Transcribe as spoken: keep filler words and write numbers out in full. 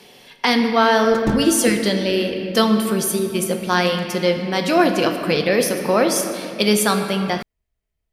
And while we certainly don't foresee this applying to the majority of creators, of course, it is something that